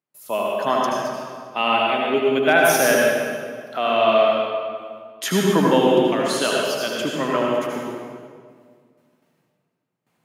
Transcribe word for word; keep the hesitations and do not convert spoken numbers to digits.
of content. Uh, and with, with that said, uh, to promote ourselves and to promote